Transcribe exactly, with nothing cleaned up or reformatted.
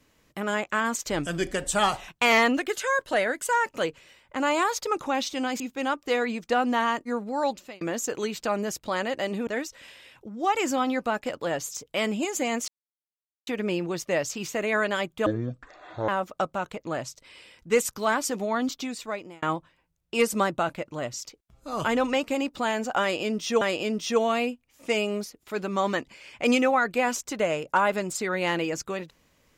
And I asked him... And the guitar. And the guitar player, exactly. And I asked him a question. I said, you've been up there, you've done that, you're world famous, at least on this planet, and who there's... What is on your bucket list? And his answer to me was this. He said, Erin, I don't have a bucket list. This glass of orange juice right now is my bucket list. Oh. I don't make any plans. I enjoy, I enjoy things for the moment. And you know, our guest today, Ivan Siriani, is going to